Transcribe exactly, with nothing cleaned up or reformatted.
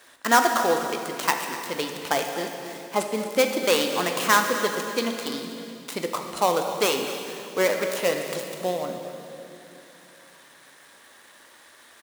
Another cause of its attachment to these places has been said to be on account of the vicinity to the polar sea, where it returns to spawn.